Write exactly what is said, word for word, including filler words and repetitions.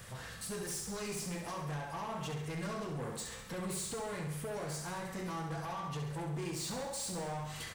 So the displacement of that object, in other words, the restoring force acting on the object obeys Hooke's law